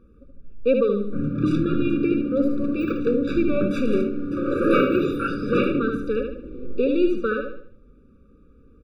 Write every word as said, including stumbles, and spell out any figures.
এবং টুর্নামেন্টের প্রস্তুতির অংশীদার ছিলেন স্প্যানিশ গ্র্যান্ডমাস্টার এলিজবার